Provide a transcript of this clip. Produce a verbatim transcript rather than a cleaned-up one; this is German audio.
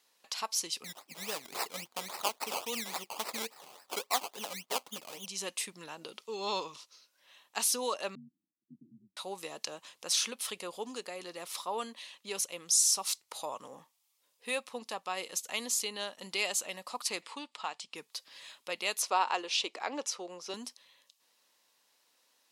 tapsig und widerlich. Und man fragt sich schon, wieso Cockney so oft in einem Blog mit einem dieser Typen landet. Oh. Ach so, ähm, Tauwerte. Das schlüpfrige Rumgegeile der Frauen wie aus einem Softporno. Höhepunkt dabei ist eine Szene, in der es eine Cocktail-Pool-Party gibt, bei der zwar alle schick angezogen sind,